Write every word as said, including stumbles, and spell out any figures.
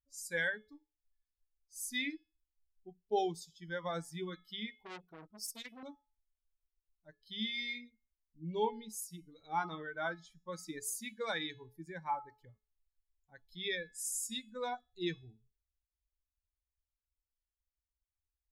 certo? Se o post estiver vazio aqui, com o campo sigla, aqui, nome sigla. Ah, na verdade, tipo assim, é sigla erro. Eu fiz errado aqui, ó. Aqui é sigla erro.